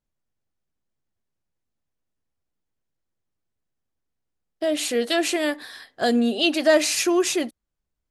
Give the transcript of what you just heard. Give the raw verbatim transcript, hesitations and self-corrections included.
确实就是，呃，你一直在舒适。